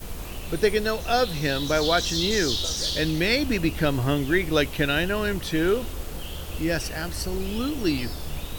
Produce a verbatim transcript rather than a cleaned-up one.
But they can know of him by watching you and maybe become hungry. Like, can I know him too? Yes, absolutely.